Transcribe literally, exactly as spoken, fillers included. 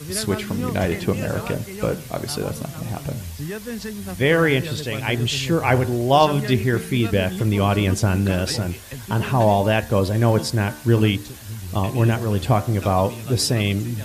switch from United to American, but obviously that's not going to happen. Very interesting. I'm sure I would love to hear feedback from the audience on this and on how all that goes. I know it's not really, uh, we're not really talking about the same